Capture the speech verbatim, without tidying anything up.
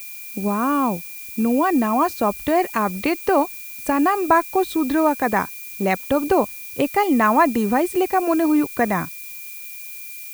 ᱳᱣᱟᱣ! ᱱᱚᱶᱟ ᱱᱟᱶᱟ ᱥᱚᱯᱷᱴᱣᱭᱟᱨ ᱟᱯᱰᱮᱴ ᱫᱚ ᱥᱟᱱᱟᱢ ᱵᱟᱜ ᱠᱚ ᱥᱩᱫᱷᱨᱟᱹᱣ ᱟᱠᱟᱫᱟ ᱾ ᱞᱮᱯᱴᱚᱯ ᱫᱚ ᱮᱠᱟᱞ ᱱᱟᱶᱟ ᱰᱤᱵᱷᱟᱭᱤᱥ ᱞᱮᱠᱟ ᱢᱚᱱᱮ ᱦᱩᱭᱩᱜ ᱠᱟᱱᱟ ᱾